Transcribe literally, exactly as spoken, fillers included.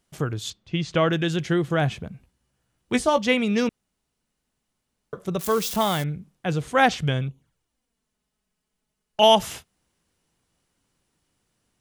He started as a true freshman. We saw Jamie Newman for the first time as a freshman off